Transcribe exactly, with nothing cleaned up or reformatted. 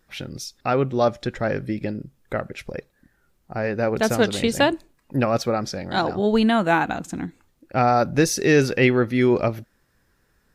options. I would love to try a vegan garbage plate. I that would That's what amazing. She said? No, that's what I'm saying right oh, now. Oh, well, we know that, Alexander. Uh, this is a review of